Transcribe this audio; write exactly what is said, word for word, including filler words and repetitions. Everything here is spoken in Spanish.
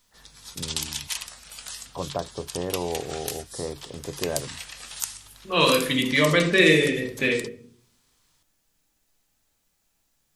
contacto cero o qué, en qué quedaron? No, definitivamente, este,